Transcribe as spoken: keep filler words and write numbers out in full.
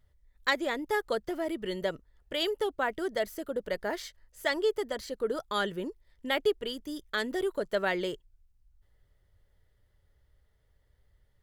అది అంతా కొత్తవారి బృందం, ప్రేమ్తో పాటు దర్శకుడు ప్రకాష్, సంగీత దర్శకుడు ఆల్విన్, నటి ప్రీతి అందరూ కొత్తవాళ్ళే.